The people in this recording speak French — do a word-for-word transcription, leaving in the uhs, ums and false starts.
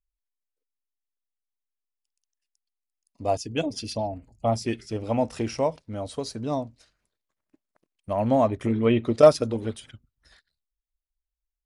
Bah, c'est bien, six cents. Enfin, c'est c'est vraiment très short, mais en soi, c'est bien, hein. Normalement, avec le loyer que t'as, ça devrait te faire.